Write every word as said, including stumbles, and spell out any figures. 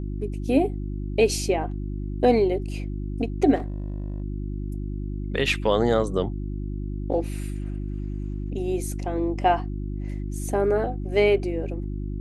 bitki, eşya, önlük. Bitti mi? beş puanı yazdım. Of. İyiyiz kanka. Sana V diyorum.